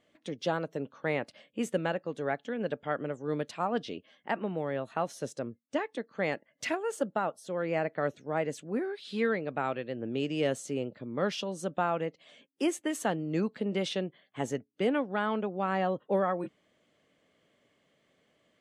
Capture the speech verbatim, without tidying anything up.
Doctor Jonathan Krant. He's the medical director in the Department of Rheumatology at Memorial Health System. Doctor Krant, tell us about psoriatic arthritis. We're hearing about it in the media, seeing commercials about it. Is this a new condition? Has it been around a while, or are we